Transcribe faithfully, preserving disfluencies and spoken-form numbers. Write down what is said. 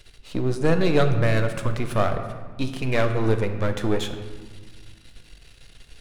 He was then a young man of twenty-five, eking out a living by tuition.